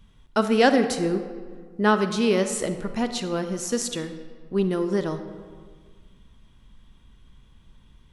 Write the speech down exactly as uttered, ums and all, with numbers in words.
Of the other two, Navigius and Perpetua his sister, we know little.